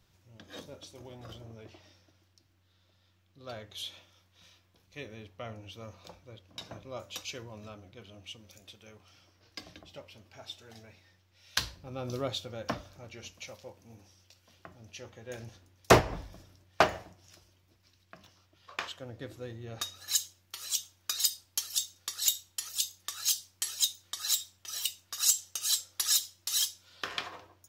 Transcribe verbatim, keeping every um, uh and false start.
Right, so that's the wings and the legs. Keep these bones though, I'd like to chew on them, it gives them something to do, stops them pestering me. And then the rest of it I just chop up and, and chuck it in. Just going to give the uh,